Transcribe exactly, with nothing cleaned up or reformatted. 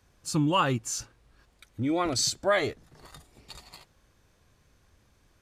some lights, and you want to spray it.